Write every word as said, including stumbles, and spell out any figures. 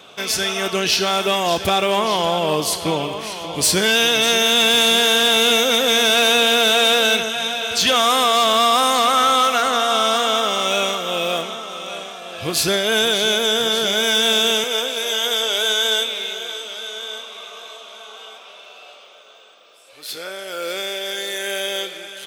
سید الشهدا پرواز کن حسین جانم حسین حسین